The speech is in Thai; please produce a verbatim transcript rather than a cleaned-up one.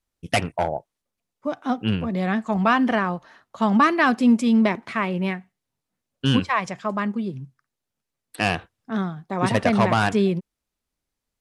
แต่งออกพวกเอออืมเดี๋ยวนะของบ้านเราของบ้านเราจริงๆแบบไทยเนี่ยผู้ชายจะเข้าบ้านผู้หญิงอ่าอ่าแต่ว่าถ้าเป็นแบบจีน